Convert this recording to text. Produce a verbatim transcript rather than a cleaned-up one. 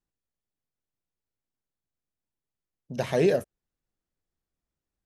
ده حقيقة.